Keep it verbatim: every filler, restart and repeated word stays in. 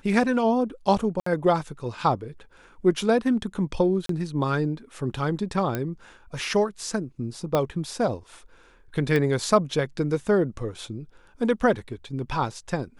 He had an odd autobiographical habit, which led him to compose in his mind from time to time a short sentence about himself, containing a subject in the third person and a predicate in the past tense.